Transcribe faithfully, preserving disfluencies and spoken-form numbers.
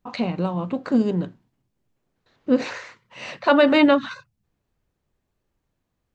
เอาแขนเราอะทุกคืนน่ะทำไมไม่เนาะ